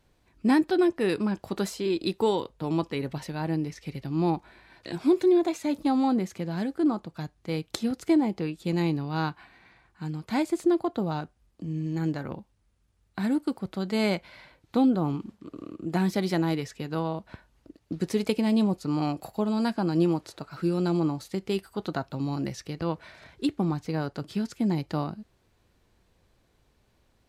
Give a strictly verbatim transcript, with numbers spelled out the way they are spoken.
なんとなく、まあ、今年行こうと思っている場所があるんですけれども、本当に私最近思うんですけど、歩くのとかって気をつけないといけないのは、あの大切なことはなんだろう、歩くことでどんどん断捨離じゃないですけど、物理的な荷物も心の中の荷物とか不要なものを捨てていくことだと思うんですけど、一歩間違うと気をつけないと